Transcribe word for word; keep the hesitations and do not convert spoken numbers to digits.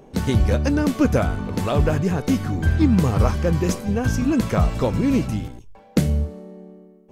Hingga enam petang, Raudah di Hatiku, imarahkan destinasi lengkap komuniti.